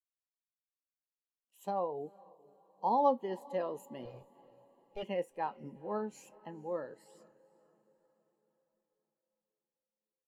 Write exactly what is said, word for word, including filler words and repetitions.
So, all of this tells me it has gotten worse and worse.